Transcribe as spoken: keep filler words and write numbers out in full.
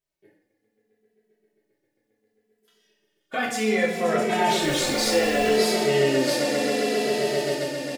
Criteria for a pastor success is